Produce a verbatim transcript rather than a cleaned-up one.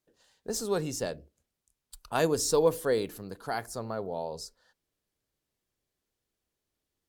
This is what he said. I was so afraid from the cracks on my walls